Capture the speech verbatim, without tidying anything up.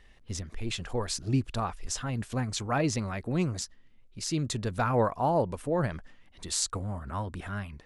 His impatient horse leaped off, his hind flanks rising like wings. He seemed to devour all before him and to scorn all behind.